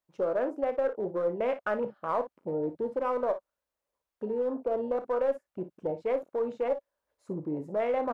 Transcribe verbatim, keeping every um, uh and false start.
Insurance letter उगडलें आनी हांव पळयतूच रावलों. क्लेम केल्ले परस कितलेशेच पयशे सुबेज मेळ्ळे